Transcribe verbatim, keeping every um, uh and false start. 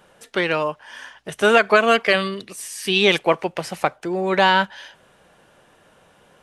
pero ¿estás de acuerdo que mm, sí, el cuerpo pasa factura?